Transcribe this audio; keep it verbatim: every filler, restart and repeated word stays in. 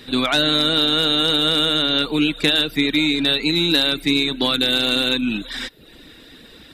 دعاء الكافرين إلا في ضلال.